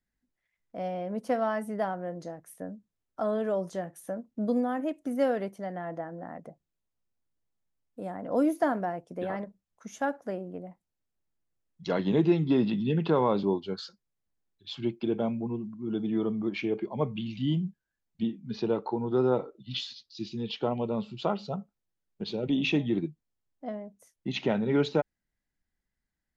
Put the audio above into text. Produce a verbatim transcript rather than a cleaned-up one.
E, mütevazi davranacaksın, ağır olacaksın. Bunlar hep bize öğretilen erdemlerdi. Yani o yüzden belki de Ya, yani kuşakla ilgili. ya yine dengeleyici, yine mütevazi olacaksın. Sürekli de ben bunu böyle biliyorum, böyle şey yapıyor. Ama bildiğin bir mesela konuda da hiç sesini çıkarmadan susarsan, mesela bir işe girdin. Evet. Hiç kendini göster